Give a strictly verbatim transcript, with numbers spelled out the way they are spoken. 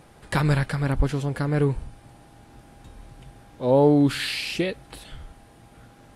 Kamera, kamera, počul som kameru. Oh shit.